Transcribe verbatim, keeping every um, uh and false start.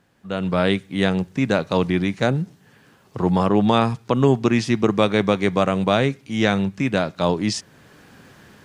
dan baik yang tidak kau dirikan, rumah-rumah penuh berisi berbagai-bagai barang baik yang tidak kau isi.